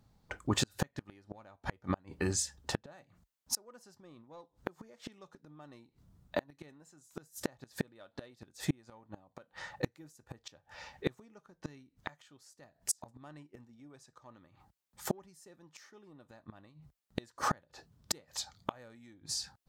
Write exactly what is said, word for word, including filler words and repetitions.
which effectively is what our paper money is today. So what does this mean? Well, if we actually look at the money, and again, this is this stat is fairly outdated, it's a few years old now, but it gives the picture. If we look at the actual stats of money in the U S economy, forty-seven trillion of that money is credit, debt, I O Us.